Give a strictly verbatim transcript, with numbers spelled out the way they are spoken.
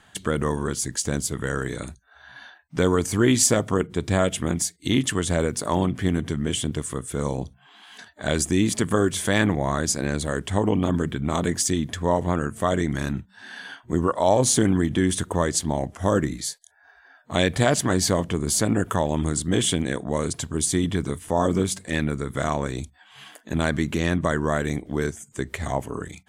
spread over its extensive area. There were three separate detachments. Each was had its own punitive mission to fulfill. As these diverged fan-wise, and as our total number did not exceed twelve hundred fighting men, we were all soon reduced to quite small parties. I attached myself to the center column, whose mission it was to proceed to the farthest end of the valley, and I began by riding with the cavalry.